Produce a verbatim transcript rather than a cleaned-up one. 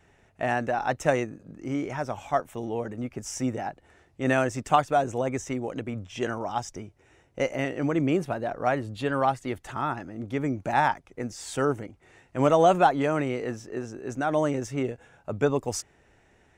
And uh, I tell you, he has a heart for the Lord, and you can see that. You know, as he talks about his legacy wanting to be generosity. And, and what he means by that, right, is generosity of time and giving back and serving. And what I love about Yoni is, is, is not only is he a, a biblical